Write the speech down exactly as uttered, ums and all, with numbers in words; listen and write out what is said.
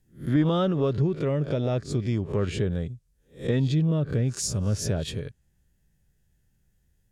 વિમાન વધુ ત્રણ કલાક સુધી ઉપડશે નહીં. એન્જિનમાં કંઈક સમસ્યા છે.